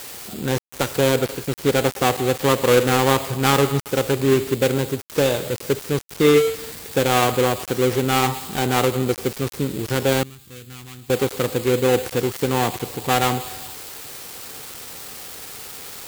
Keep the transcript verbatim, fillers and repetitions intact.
Dnes také Bezpečnostní rada státu začala projednávat Národní strategii kybernetické bezpečnosti, která byla předložena Národním bezpečnostním úřadem. Projednávání této strategie bylo přerušeno a předpokládám,